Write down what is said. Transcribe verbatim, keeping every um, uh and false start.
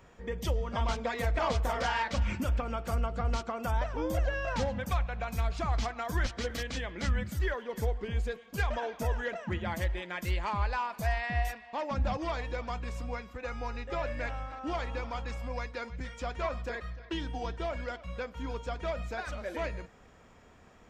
Big tune, a man got your counteract. Knock on, knock on, knock on, knock on that. Oh, me better than a shark and a ripple me name. Lyrics steer you to pieces, them out of rain. We are heading at the Hall of Fame. I wonder why them a this when for them money don't make. Why them a this when them picture don't take. Billboard don't wreck, them future don't set. Find them.